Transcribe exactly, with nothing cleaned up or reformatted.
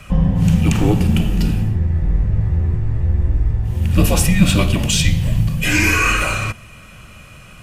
Lo puedo de tutte. Da fastidio se la chiamo Sigmund.